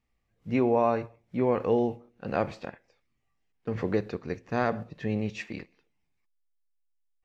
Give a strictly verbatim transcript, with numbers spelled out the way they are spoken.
D O I, U R L, and abstract. Don't forget to click tab between each field.